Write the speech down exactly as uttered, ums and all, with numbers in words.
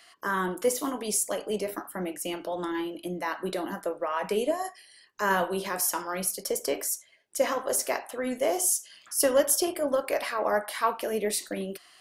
Um, this one will be slightly different from example nine in that we don't have the raw data. Uh, we have summary statistics to help us get through this. So let's take a look at how our calculator screen